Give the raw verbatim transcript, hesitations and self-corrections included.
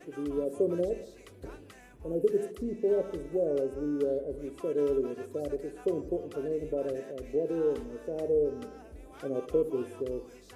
the uh, Terminette. And I think it's key for us as well, as we uh, as we said earlier, the Sabbath is so important to learn about our, our brother and our father and, and our purpose. So